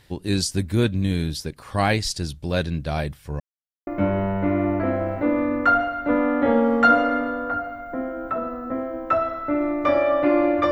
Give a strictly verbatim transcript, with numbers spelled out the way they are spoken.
is the good news that Christ has bled and died for us.